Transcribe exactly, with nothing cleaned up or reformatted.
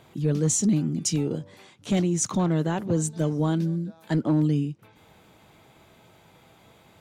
You're listening to Kenny's Corner. That was the one and only